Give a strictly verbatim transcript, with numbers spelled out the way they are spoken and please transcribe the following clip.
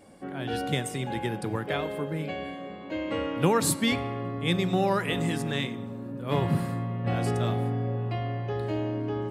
I just can't seem to get it to work out for me. Nor speak anymore in his name. Oh, that's tough.